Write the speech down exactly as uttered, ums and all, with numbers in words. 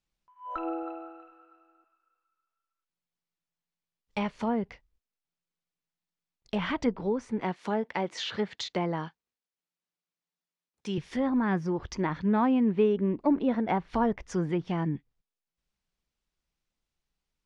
Erfolg. Er hatte großen Erfolg als Schriftsteller. Die Firma sucht nach neuen Wegen, um ihren Erfolg zu sichern.